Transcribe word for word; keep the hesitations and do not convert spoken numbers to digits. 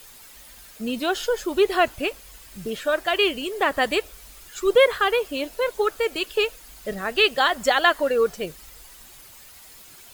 নিজস্ব সুবিধার্থে বেসরকারি ঋণদাতাদের সুদের হারে হেরফের করতে দেখে রাগে গা জ্বালা করে ওঠে।